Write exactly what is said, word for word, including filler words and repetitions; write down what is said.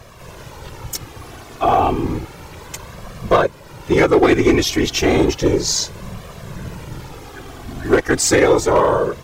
Um, but the other way the industry's changed is record sales are